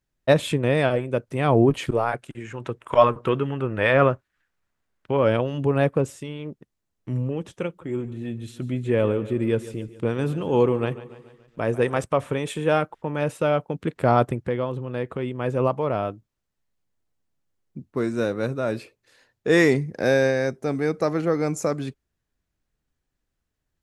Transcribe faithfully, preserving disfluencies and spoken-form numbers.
Flash, né? Ainda tem a ult lá que junta, cola todo mundo nela. Pô, é um boneco assim muito tranquilo de, de subir de ela, eu diria assim, pelo menos no ouro, né? Mas daí mais pra frente já começa a complicar, tem que pegar uns bonecos aí mais elaborados. Pois é, verdade. Ei, é, também eu tava jogando, sabe de